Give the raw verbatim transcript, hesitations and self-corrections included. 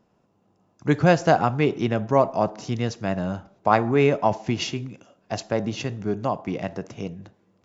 requests that are made in a broad or tenuous manner by way of fishing expedition will not be entertained